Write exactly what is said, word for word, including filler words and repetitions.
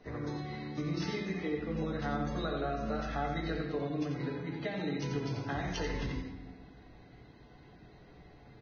Initially ഇത് കേൾക്കുമ്പോൾ ഒരു ഹാർംഫുൾ അല്ലാത്ത ഹാബിറ്റ് ഒക്കെ തോന്നുമെങ്കിലും it can lead to anxiety.